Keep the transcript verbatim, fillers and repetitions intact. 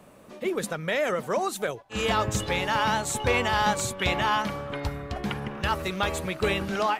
He was the mayor of Roseville. The old spinner, spinner, spinner. Nothing makes me grin like